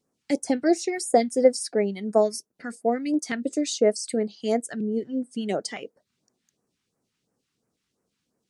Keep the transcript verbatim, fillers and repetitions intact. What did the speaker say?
A temperature-sensitive screen involves performing temperature shifts to enhance a mutant phenotype.